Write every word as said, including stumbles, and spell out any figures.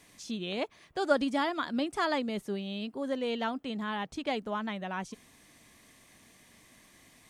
ရှိတယ်တိုးတော့ဒီကြားထဲမှာအမိန့်ချလိုက်မယ်ဆိုရင်ကိုယ်စားလှယ်လောင်းတင်ထားတာထိခိုက်သွားနိုင်သလားရှိ